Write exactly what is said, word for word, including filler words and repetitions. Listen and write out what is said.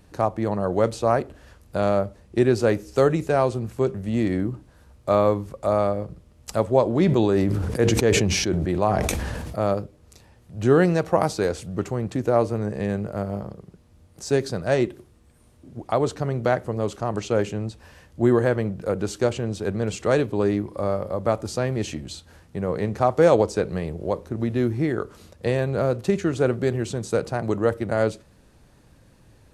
copy on our website. Uh, it is a thirty thousand foot view of, uh, of what we believe education should be like. Uh, during the process between two thousand six and eight, I was coming back from those conversations. We were having uh, discussions administratively uh, about the same issues. You know, in Coppell, what's that mean? What could we do here? And uh, teachers that have been here since that time would recognize